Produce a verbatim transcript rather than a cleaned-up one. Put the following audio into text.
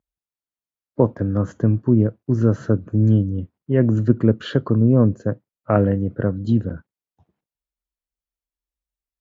Potem następuje uzasadnienie, jak zwykle przekonujące, ale nieprawdziwe